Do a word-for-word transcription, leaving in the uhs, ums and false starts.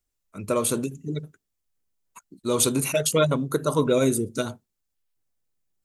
انت لو شديت حيلك، لو شديت حيلك شويه ممكن تاخد جوائز وبتاع.